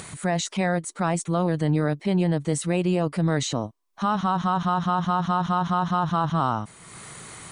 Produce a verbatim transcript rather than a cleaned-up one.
Fresh carrots priced lower than your opinion of this radio commercial. Ha ha ha ha ha ha ha ha ha ha ha ha.